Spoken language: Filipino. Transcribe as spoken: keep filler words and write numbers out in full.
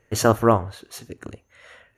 myself wrong specifically.